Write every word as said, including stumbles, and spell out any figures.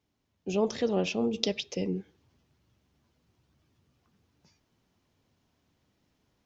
J'entrai dans la chambre du capitaine.